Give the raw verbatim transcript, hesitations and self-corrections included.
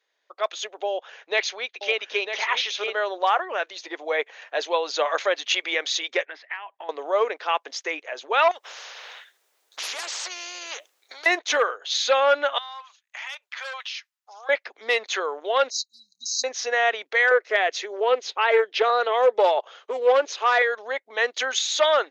Cup of Super Bowl next week. The Candy Cane Cashes for the Maryland Lottery. We'll have these to give away, as well as uh, our friends at G B M C getting us out on the road in Coppin State as well. Jesse Minter, son of head coach Rick Minter, once Cincinnati Bearcats, who once hired John Harbaugh, who once hired Rick Minter's son.